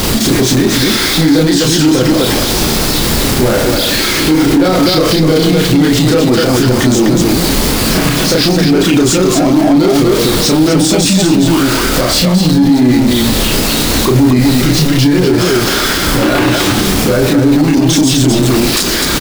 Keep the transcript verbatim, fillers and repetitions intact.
C'est une année sur ce pas. Voilà. Donc là, je leur fais une batterie qui me dit là, moi j'ai un quinze euros. Sachant qu'une batterie comme ça, en neuf, ça vaut même cent six euros. Alors si vous avez des, comme des petits budgets, voilà, avec un cent six euros.